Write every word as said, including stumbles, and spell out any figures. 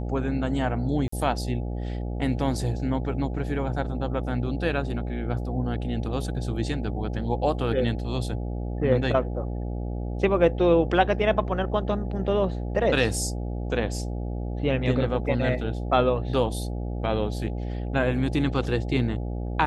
pueden dañar muy fácil. Entonces no, no prefiero gastar tanta plata en de un tera, sino que gasto uno de quinientos doce, que es suficiente, porque tengo otro de sí. quinientos doce. Sí, exacto. Sí, porque tu placa tiene para poner ¿cuántos en punto dos? ¿Tres? Tres. Tres. Sí, el mío tiene para poner tres. Para dos. Dos. Para dos, sí. La, el mío tiene para tres. Tiene